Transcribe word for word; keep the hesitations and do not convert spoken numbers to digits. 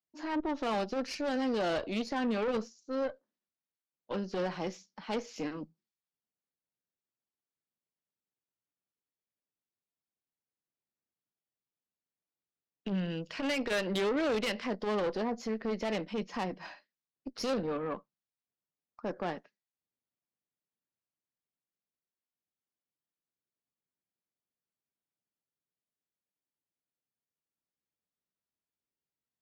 餐部分我就吃了那个鱼香牛肉丝，我就觉得还还行。嗯，它那个牛肉有点太多了，我觉得它其实可以加点配菜的，只有牛肉，怪怪的。